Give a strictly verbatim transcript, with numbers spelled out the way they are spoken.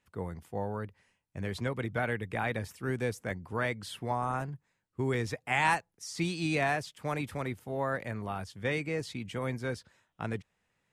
going forward. And there's nobody better to guide us through this than Greg Swan, who is at C E S twenty twenty-four in Las Vegas. He joins us on the